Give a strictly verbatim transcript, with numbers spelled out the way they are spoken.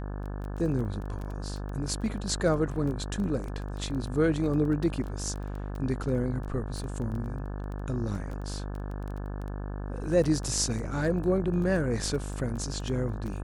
Then there was a pause, and the speaker discovered when it was too late that she was verging on the ridiculous in declaring her purpose of forming an alliance. That is to say, I am going to marry Sir Francis Geraldine.